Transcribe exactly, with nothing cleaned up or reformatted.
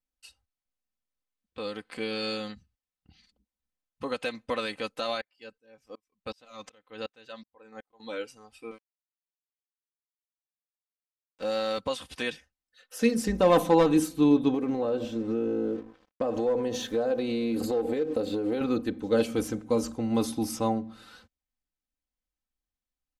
Porque, porque até me perdi, que eu estava aqui até a pensar noutra coisa, até já me perdi na conversa, não foi? Ah, posso repetir? Sim, sim, estava a falar disso do, do Bruno Lage, de, pá, do homem chegar e resolver, estás a ver? Do tipo, o gajo foi sempre quase como uma solução.